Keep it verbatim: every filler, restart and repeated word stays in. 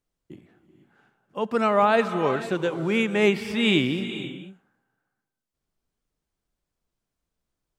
Open our eyes, Lord, so that we may see